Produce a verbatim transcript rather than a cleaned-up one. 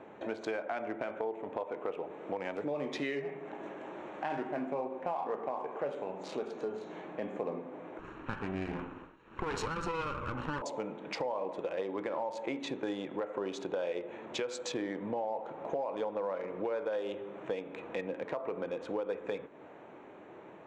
Mister Andrew Penfold from Parfitt Creswell. Morning, Andrew. Morning to you. Andrew Penfold, partner of Parfitt Creswell Solicitors in Fulham. Happy New Year. Great, so as an enhancement trial today, we're going to ask each of the referees today just to mark quietly on their own where they think, in a couple of minutes, where they think